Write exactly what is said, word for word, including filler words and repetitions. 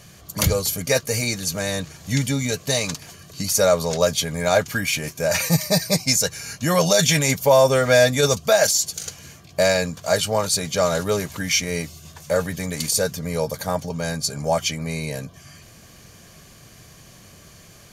He goes, forget the haters, man. You do your thing. He said I was a legend. You know, I appreciate that. He's like, you're a legend, Ape Father, man. You're the best. And I just want to say, John, I really appreciate everything that you said to me, all the compliments and watching me. And